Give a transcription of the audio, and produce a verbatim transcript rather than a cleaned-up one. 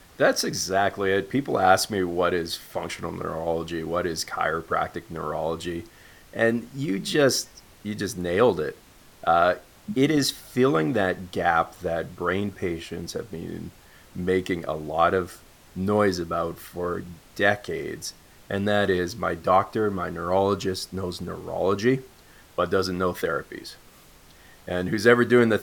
That's exactly it. People ask me what is functional neurology, what is chiropractic neurology, and you just you just nailed it. Uh, it is filling that gap that brain patients have been making a lot of noise about for decades, and that is my doctor, my neurologist knows neurology, but doesn't know therapies. And who's ever doing the